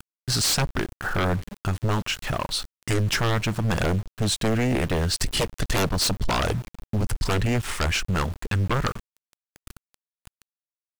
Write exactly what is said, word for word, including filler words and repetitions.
is a separate herd of milch cows, in charge of a man whose duty it is to keep the table supplied with plenty of fresh milk and butter.